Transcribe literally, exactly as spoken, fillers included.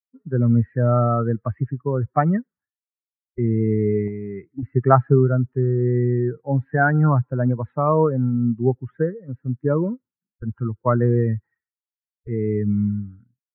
de la Universidad del Pacífico de España. Eh, hice clase durante once años hasta el año pasado en Duoc U C en Santiago, entre los cuales eh,